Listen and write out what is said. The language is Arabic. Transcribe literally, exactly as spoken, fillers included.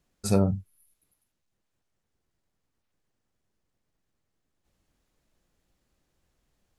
مثلا.